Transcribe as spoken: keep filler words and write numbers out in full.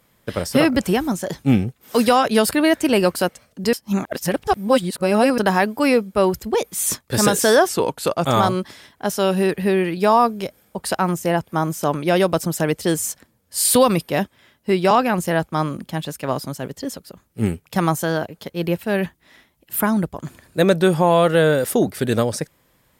Hur beter man sig? Mm. Och jag, jag skulle vilja tillägga också att du, det här går ju both ways. Precis. Kan man säga så också? Att ja. man, alltså hur, hur jag också anser att man som, jag har jobbat som servitris så mycket, hur jag anser att man kanske ska vara som servitris också. Mm. Kan man säga, är det för frowned upon? Nej, men du har uh, fog för dina åsikter.